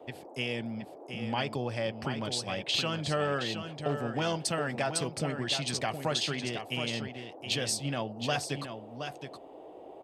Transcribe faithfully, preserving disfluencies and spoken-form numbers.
If and, and Michael had Michael pretty much had like pretty shunned much her like and shunned overwhelmed her, her and got to a point where she just got frustrated, got frustrated and, and just you know left the. You know, left the